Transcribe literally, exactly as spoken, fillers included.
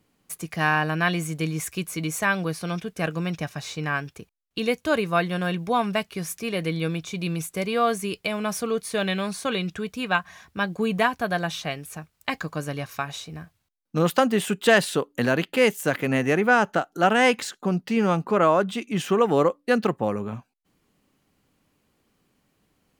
l'analisi degli schizzi di sangue sono tutti argomenti affascinanti. I lettori vogliono il buon vecchio stile degli omicidi misteriosi e una soluzione non solo intuitiva, ma guidata dalla scienza. Ecco cosa li affascina. Nonostante il successo e la ricchezza che ne è derivata, la Reix continua ancora oggi il suo lavoro di antropologa.